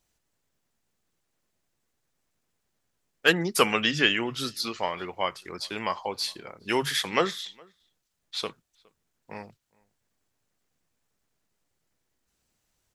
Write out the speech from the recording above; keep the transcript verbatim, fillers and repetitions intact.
哎，你怎么理解优质脂肪这个话题？我其实蛮好奇的。优质什么什嗯